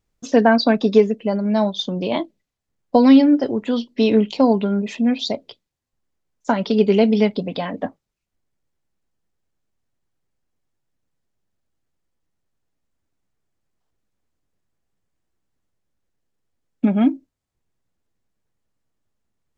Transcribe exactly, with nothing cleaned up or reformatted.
Rusya'dan sonraki gezi planım ne olsun diye. Polonya'nın da ucuz bir ülke olduğunu düşünürsek sanki gidilebilir gibi geldi. Hı hı.